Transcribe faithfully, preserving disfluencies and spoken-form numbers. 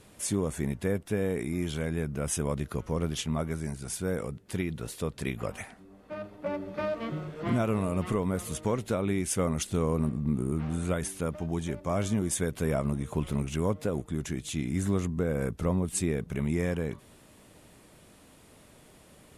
su afinitete i želje da se vodi kao porodični magazin za sve od tri do sto tri godine. Naravno, na prvom mestu sport, ali i sve ono što zaista pobuđuje pažnju i sveta javnog i kulturnog života, uključujući izložbe, promocije, premijere.